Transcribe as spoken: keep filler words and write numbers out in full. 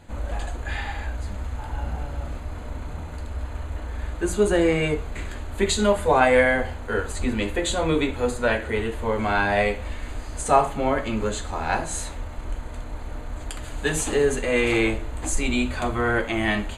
This was a fictional flyer, or excuse me, a fictional movie poster that I created for my sophomore English class. This is a C D cover and